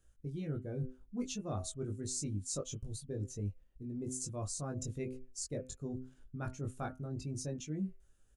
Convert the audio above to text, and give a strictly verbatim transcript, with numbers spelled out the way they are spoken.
A year ago, which of us would have received such a possibility in the midst of our scientific, sceptical, matter-of-fact nineteenth century?